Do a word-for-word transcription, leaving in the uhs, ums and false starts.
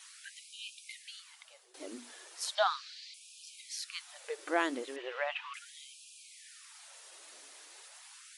but the heat Smee had given him stung, as if his skin had been branded with a red hot